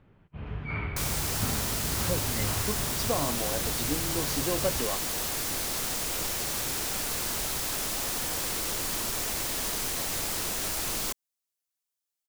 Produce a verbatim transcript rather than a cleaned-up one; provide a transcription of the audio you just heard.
そうですね。一番はもうやっぱ自分の市場価値は、